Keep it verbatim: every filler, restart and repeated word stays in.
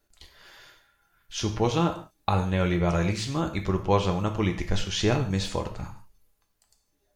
S'oposa al neoliberalisme i proposa una política social més forta.